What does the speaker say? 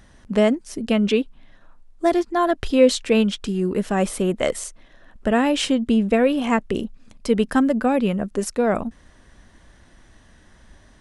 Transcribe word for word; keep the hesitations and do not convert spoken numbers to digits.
Then said Genji, "Let it not appear strange to you if I say this, but I should be very happy to become the guardian of this girl."